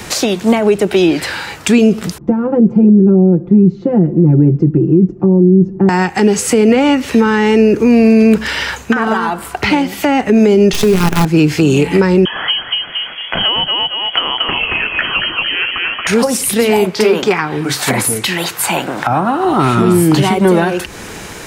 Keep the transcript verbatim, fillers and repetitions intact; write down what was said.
Lli newid y byd. Dwi'n dal yn teimlo dwi eisiau newid y byd, ond uh, yn y syniad mae'n mm, araf. Pethau yn mynd rhy araf i fi. Mae'n frustrating iawn. Frustrating. Ah, I didn't know that.